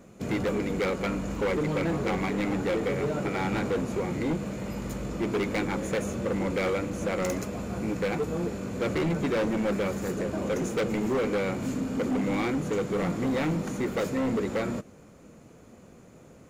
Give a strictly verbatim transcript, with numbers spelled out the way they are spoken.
tidak meninggalkan kewajiban utamanya menjaga anak-anak dan suami, diberikan akses permodalan secara mudah. Tapi ini tidak hanya modal saja, tapi setiap minggu ada pertemuan silaturahmi yang sifatnya memberikan